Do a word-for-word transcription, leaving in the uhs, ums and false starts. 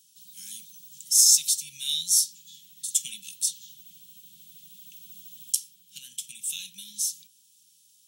Alright? sixty mils, it's twenty bucks. one hundred twenty-five mils,